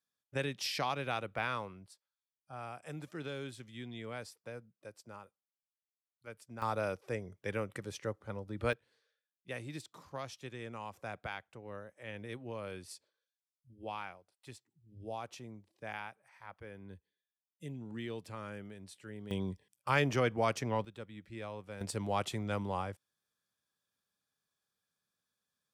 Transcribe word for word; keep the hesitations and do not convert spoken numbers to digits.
that it shot it out of bounds. Uh, and for those of you in the U S, that that's not that's not a thing. They don't give a stroke penalty. But yeah, he just crushed it in off that back door, and it was wild. Just watching that happen in real time and streaming. I enjoyed watching all the W P L events and watching them live.